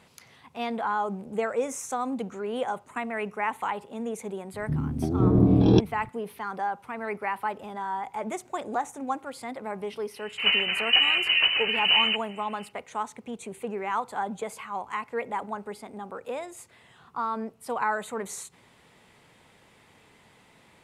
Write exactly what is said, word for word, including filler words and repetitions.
And uh, there is some degree of primary graphite in these Hadean zircons. Um, in fact, we've found a primary graphite in, uh, at this point, less than one percent of our visually searched Hadean zircons, but we have ongoing Raman spectroscopy to figure out uh, just how accurate that one percent number is. Um, so our sort of